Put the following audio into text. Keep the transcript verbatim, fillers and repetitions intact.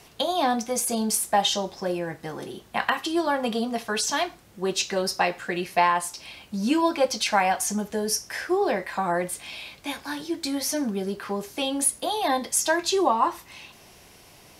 and the same special player ability. Now, after you learn the game the first time, which goes by pretty fast, you will get to try out some of those cooler cards that let you do some really cool things and start you off